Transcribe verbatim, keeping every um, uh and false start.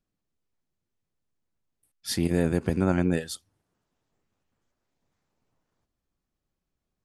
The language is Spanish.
Sí, de- depende también de eso.